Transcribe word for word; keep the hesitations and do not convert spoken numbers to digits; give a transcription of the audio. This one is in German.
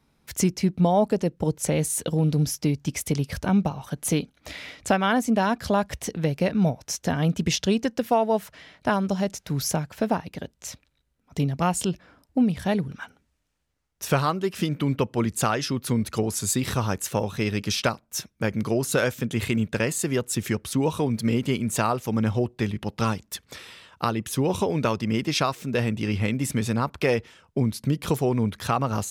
seit heute Morgen den Prozess rund ums Tötungsdelikt am Bauchensee. Zwei Männer sind angeklagt wegen Mord. Der eine bestreitet den Vorwurf, der andere hat die Aussage verweigert. Martina Brassel und Michael Ullmann. Die Verhandlung findet unter Polizeischutz und grossen Sicherheitsvorkehrungen statt. Wegen grossen öffentlichen Interesse wird sie für Besucher und Medien in den Saal von einem Hotel übertragen. Alle Besucher und auch die Medienschaffenden mussten ihre Handys abgeben und die Mikrofone und Kameras